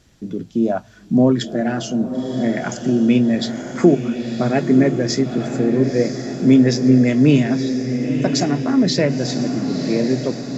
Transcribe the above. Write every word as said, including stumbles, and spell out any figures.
στην Τουρκία, μόλις περάσουν ε, αυτοί οι μήνες που παρά την έντασή τους θεωρούνται μήνες δινεμίας, θα ξαναπάμε σε ένταση με την Τουρκία. Δηλαδή το